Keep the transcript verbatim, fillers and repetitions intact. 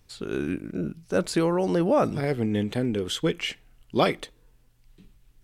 So that's your only one. I have a Nintendo Switch Lite.